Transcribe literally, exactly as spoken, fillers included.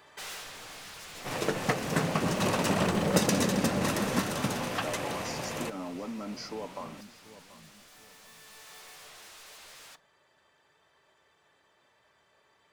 Assister à un one-man show à Paris.